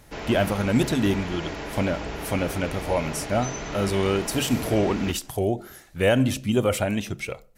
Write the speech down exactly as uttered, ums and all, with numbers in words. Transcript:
die einfach in der Mitte liegen würde von der, von der, von der Performance, ja? Also zwischen Pro und nicht Pro, werden die Spiele wahrscheinlich hübscher.